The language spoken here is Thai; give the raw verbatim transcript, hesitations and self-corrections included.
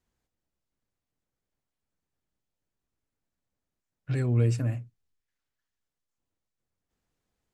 เร็วเลยใช่ไหม